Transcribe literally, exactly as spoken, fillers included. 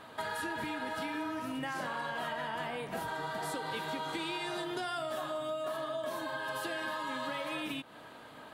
to be with you tonight. So if you're feeling